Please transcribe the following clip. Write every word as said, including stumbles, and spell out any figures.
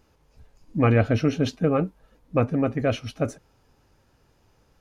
Maria Jesus Esteban matematika sustatzen ari da.